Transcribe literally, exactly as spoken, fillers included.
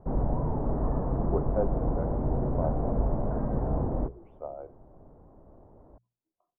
What had been excavated by one is on the other side.